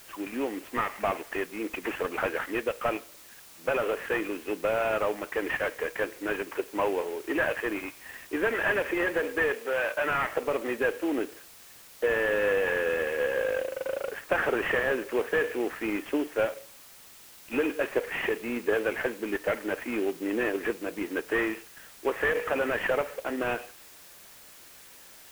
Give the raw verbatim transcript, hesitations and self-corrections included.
واليوم سمعت بعض القياديين كي بشرب الحاج حميده قال بلغ السيل الزبار او ما كانش هكا، كانت نجم تتمور الى اخره. اذا انا في هذا الباب انا اعتبر نداء تونس استخرج شهاده وفاته في سوسه. للاسف الشديد هذا الحزب اللي تعبنا فيه وبنيناه وجبنا به نتائج، وسيبقى لنا شرف ان